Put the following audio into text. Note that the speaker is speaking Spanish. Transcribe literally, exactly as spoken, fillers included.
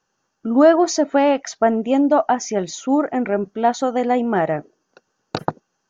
Luego se fue expandiendo hacia el sur en reemplazo del aimara.